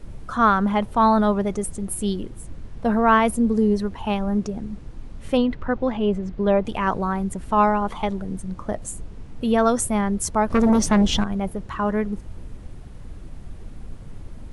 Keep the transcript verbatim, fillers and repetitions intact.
Calm had fallen over the distant seas. The horizon blues were pale and dim. Faint purple hazes blurred the outlines of far-off headlands and cliffs. The yellow sand sparkled in the sunshine as if powdered with